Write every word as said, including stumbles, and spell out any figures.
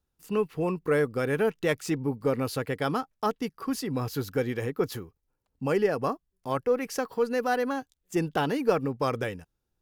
आफ्नो फोन प्रयोग गरेर ट्याक्सी बुक गर्न सकेकामा अति खुसी महसुस गरिरहेको छु। मैले अब अटो रिक्सा खोज्ने बारेमा चिन्ता नै गर्नु पर्दैन।